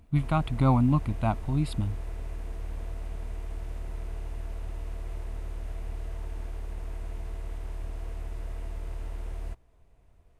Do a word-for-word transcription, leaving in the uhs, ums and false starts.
We've got to go and look at that policeman.